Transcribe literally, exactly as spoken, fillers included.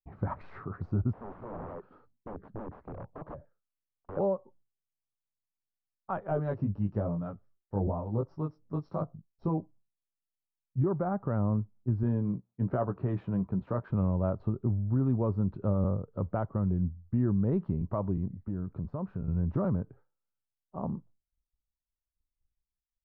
manufacturers is. Big, big scale. Okay. Well, I, I mean, I could geek out on that for a while. Let's let's let's talk. So, your background is in in fabrication and construction and all that. So it really wasn't uh, a background in beer making, probably beer consumption and enjoyment. Um,